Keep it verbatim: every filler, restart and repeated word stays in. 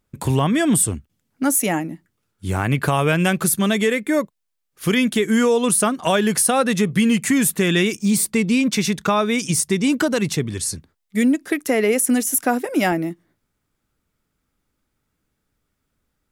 Kullanmıyor musun? Nasıl yani? Yani kahvenden kısmına gerek yok. Frink'e üye olursan aylık sadece bin iki yüz T L'ye istediğin çeşit kahveyi istediğin kadar içebilirsin. Günlük kırk T L'ye sınırsız kahve mi yani?